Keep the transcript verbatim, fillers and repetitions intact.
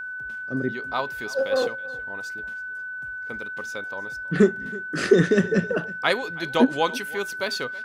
I'm you outfeel special, honestly. one hundred percent honest. I would. Don't. Won't you feel special?